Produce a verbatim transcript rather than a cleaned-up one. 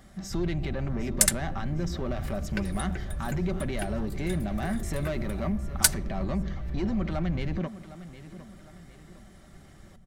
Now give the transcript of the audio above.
சூரியன் கிட்ட இருந்து வெளிப்படுற அந்த சோலார் ஃபிளார்ஸ் மூலமா அதிகப்படிய அளவுக்கு நம்ம செவ்வாய் கிரகம் அஃபெக்ட் ஆகும். இது மட்டும் இல்லாம நிறைய